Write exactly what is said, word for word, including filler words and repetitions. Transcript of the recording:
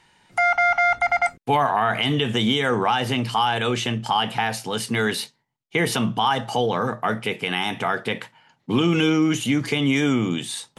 For our end of the year Rising Tide Ocean podcast listeners, here's some bipolar, Arctic and Antarctic, blue news you can use.